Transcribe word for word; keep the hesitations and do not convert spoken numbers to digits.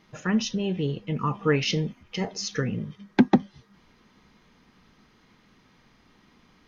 The French Navy in Operation Jetstream.